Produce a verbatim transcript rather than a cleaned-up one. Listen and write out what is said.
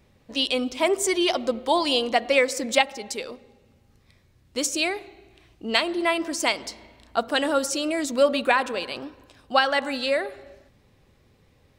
the intensity of the bullying that they are subjected to. This year, ninety-nine percent of Punahou seniors will be graduating, while every year,